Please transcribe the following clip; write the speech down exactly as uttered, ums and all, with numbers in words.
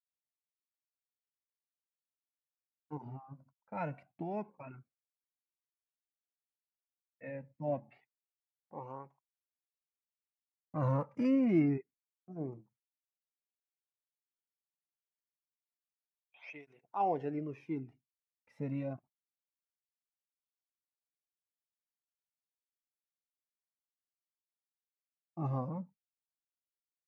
Aham. Cara, que top, cara. É, top. Aham. Aham. E hum, Chile. Aonde? Ali no Chile? Que seria. Aham.